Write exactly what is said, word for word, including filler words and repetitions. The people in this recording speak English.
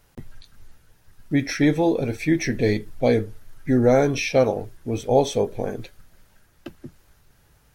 Retrieval at a future date by a Buran shuttle was also planned.